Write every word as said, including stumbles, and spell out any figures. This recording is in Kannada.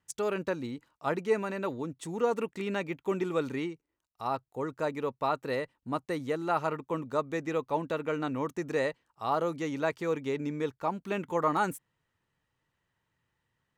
ರೆಸ್ಟೋರೆಂಟಲ್ಲಿ ಅಡ್ಗೆಮನೆನ ಒಂಚೂರಾದ್ರೂ ಕ್ಲೀನಾಗ್ ಇಟ್ಕೊಂಡಿಲ್ವಲ್ರೀ! ಆ ಕೊಳ್ಕಾಗಿರೋ ಪಾತ್ರೆ ಮತ್ತೆ ಎಲ್ಲ ಹರಡ್ಕೊಂಡ್ ಗಬ್ಬೆದ್ದಿರೋ ಕೌಂಟರ್ಗಳ್ನ ನೋಡ್ತಿದ್ರೆ ಆರೋಗ್ಯ ಇಲಾಖೆಯೋರ್ಗೆ ನಿಮ್ಮೇಲ್ ಕಂಪ್ಲೇಂಟ್ ಕೊಡಣ ಅನ್ಸ್ತಿದೆ.